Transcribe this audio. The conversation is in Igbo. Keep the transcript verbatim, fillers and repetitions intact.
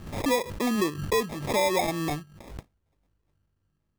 sie unu eji chọọ ya mma.